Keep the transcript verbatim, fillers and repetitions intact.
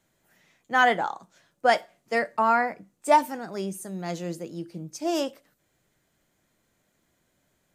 Not at all. But there are definitely some measures that you can take